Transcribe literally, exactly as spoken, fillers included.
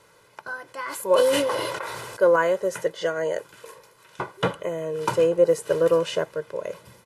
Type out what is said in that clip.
Uh, that's what? David. Goliath is the giant, and David is the little shepherd boy.